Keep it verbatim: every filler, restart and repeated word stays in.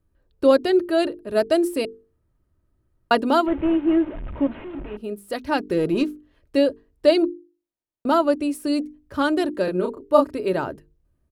طوطن کٔر رتن سیٚن پدماؤتی ہنٛز خوٗبصوٗرتی ہٕنٛز سٮ۪ٹھاہ تعریف تہٕ تٔمۍ پدماؤتی سۭتۍ خانٛدر کرنُک پۄختہٕ اِرادٕ۔